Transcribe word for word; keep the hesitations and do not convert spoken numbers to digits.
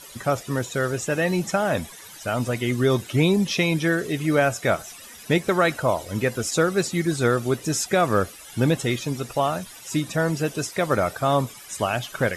customer service at any time. Sounds like a real game changer if you ask us. Make the right call and get the service you deserve with Discover. Limitations apply. See terms at discover.com slash credit.